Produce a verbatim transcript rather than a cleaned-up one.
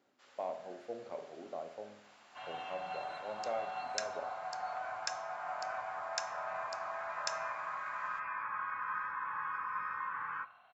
八號風球好大風，紅磡華安街而家話。